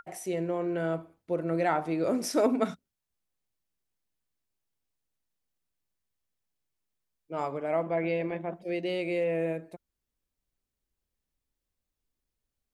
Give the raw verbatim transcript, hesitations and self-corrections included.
sexy e non pornografico, insomma. No, quella roba che mi hai fatto vedere che